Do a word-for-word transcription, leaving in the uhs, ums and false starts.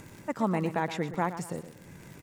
ethical manufacturing practices.